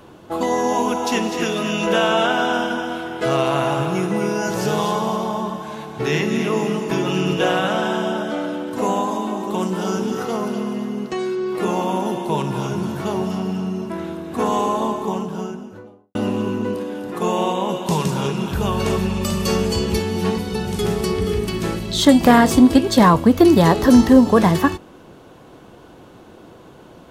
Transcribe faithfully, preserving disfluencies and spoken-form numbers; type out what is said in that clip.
Khô trên tường đá thả như mưa gió, đến ôm tường đá có còn hơn không, có còn hơn không, có còn hơn không, có còn hơn không. Sơn Ca xin kính chào quý thính giả thân thương của Đài Phát